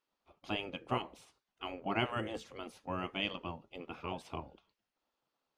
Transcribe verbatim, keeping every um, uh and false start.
playing the drums and whatever instruments were available in the household.